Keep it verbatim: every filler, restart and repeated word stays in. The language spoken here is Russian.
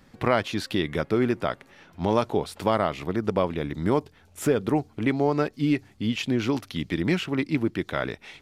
Праческие готовили так. Молоко створаживали, добавляли мед, цедру лимона и яичные желтки, перемешивали и выпекали.